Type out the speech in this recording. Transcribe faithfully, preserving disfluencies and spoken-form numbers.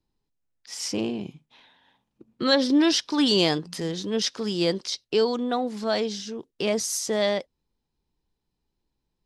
Sim. Mas nos clientes, nos clientes, eu não vejo essa.